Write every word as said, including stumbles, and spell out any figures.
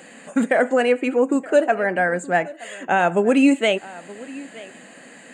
There are plenty of people who could have earned our respect. Uh, but what do you think? Uh, but what do you think?